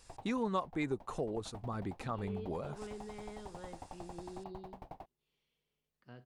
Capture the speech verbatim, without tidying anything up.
You will not be the cause of my becoming worth.